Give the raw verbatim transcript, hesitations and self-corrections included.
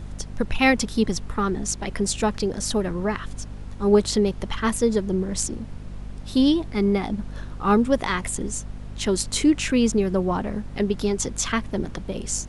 prepared to keep his promise by constructing a sort of raft on which to make the passage of the Mersey. He and Neb, armed with axes, chose two trees near the water and began to attack them at the base.